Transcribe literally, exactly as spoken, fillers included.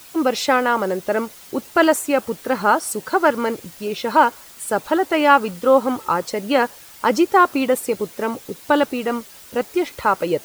वर्षाणाम् अनन्तरम् उत्पलस्य पुत्रः सुखवर्मन् इत्येषः सफलतया विद्रोहम् आचर्य अजितापीडस्य पुत्रम् उत्पलपीडं प्रत्यष्ठापयत्।